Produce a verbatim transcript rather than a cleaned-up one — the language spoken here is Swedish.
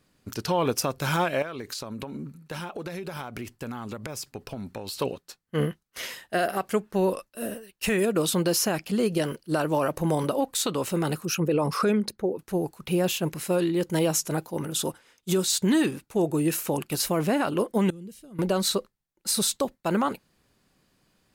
femtiotalet, så att det här är liksom de, det här, och det är ju det här britterna allra bäst på, pompa och ståt. Mm. Eh, apropå eh, köer då, som det säkerligen lär vara på måndag också då, för människor som vill ha en skymt på, på kortegen, på följet när gästerna kommer och så. Just nu pågår ju folkets farväl och, och nu under förmiddagen så, så stoppade man